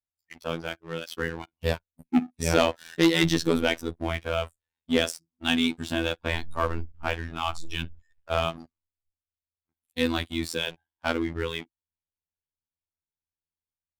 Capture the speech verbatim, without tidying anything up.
You can tell exactly where that sprayer went. Yeah. yeah. So it, it just goes back to the point of, yes, ninety-eight percent of that plant, carbon, hydrogen, oxygen. Um, and like you said, how do we really